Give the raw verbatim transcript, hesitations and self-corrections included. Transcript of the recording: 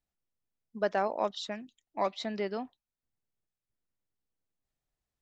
बताओ option. Option दे दो।